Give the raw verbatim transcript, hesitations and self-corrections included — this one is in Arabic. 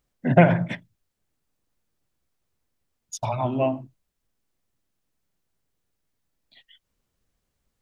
سبحان الله.